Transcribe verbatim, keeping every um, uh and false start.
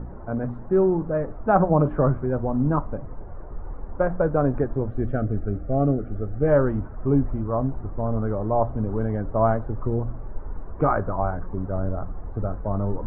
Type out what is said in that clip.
and they're still they still haven't won a trophy. They've won nothing. Best they've done is get to obviously a Champions League final, which was a very fluky run to the final. They got a last minute win against Ajax, of course. Gutted that Ajax didn't go that to that final.